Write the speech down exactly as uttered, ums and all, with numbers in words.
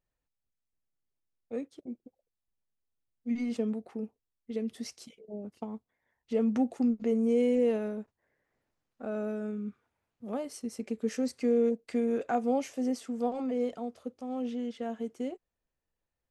Ok. Oui, j'aime beaucoup. J'aime tout ce qui est... euh, Enfin, j'aime beaucoup me baigner. euh, euh, ouais, c'est c'est quelque chose que, que avant je faisais souvent, mais entre-temps j'ai j'ai arrêté.